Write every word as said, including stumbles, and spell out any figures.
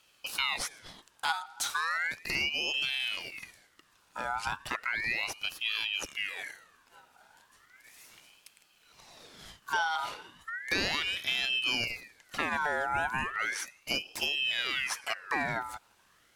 One handle camera is eighteen years above